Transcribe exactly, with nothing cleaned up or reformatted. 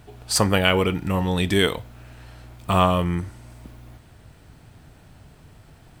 something I wouldn't normally do. Um,